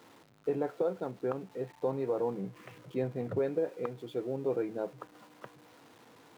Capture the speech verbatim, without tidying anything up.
El actual campeón es Tony Baroni, quien se encuentra en su segundo reinado.